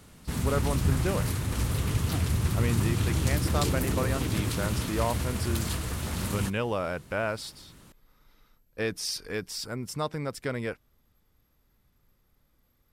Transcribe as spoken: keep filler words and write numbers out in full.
what everyone's been doing. I mean, they, they can't stop anybody on defense. The offense is vanilla at best. It's, it's, and it's nothing that's going to get